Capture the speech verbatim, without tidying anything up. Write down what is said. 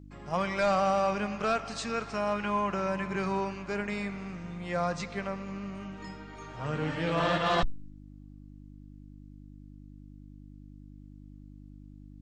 നാം എല്ലാവരും പ്രാർത്ഥിച്ചു കർത്താവിനോട് അനുഗ്രഹവും കരുണയും യാചിക്കണം.